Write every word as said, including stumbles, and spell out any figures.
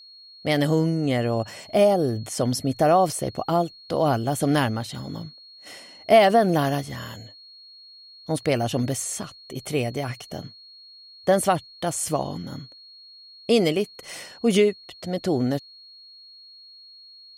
Med en hunger och eld som smittar av sig på allt och alla som närmar sig honom. Även Lara Järn. Hon spelar som besatt i tredje akten. Den svarta svanen. Innerligt och djupt med toner